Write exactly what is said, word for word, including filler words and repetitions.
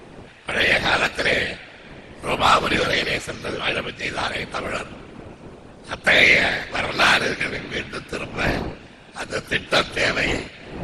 பழைய காலத்திலே ரோமாபுரிவரையிலே சென்றது வாழமை செய்தாரே தமிழர். அத்தகைய வரலாறுகளின் மீண்டும் திரும்ப அந்த திட்டம் தேவை.